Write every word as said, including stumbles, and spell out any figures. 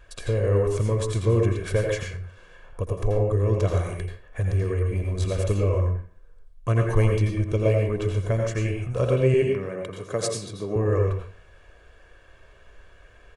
to her with the most devoted affection, but the poor girl died, and the Arabian was left alone, unacquainted with the language of the country and utterly ignorant of the customs of the world.